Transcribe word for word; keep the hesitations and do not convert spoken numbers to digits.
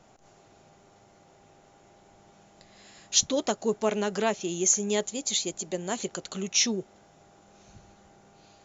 Что такое порнография? Если не ответишь, я тебя нафиг отключу.